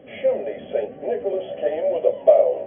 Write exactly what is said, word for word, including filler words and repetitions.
Chimney Saint Nicholas came with a bound.